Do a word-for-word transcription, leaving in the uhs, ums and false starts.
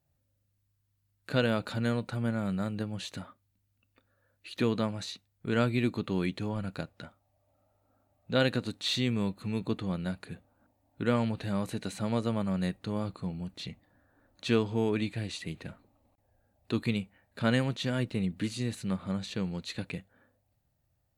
彼は金のためなら何でもした。人を騙し、裏切ることを厭わなかった。誰かとチームを組むことはなく、裏表合わせた様々なネットワークを持ち、情報を売り返していた。時に金持ち相手にビジネスの話を持ちかけ、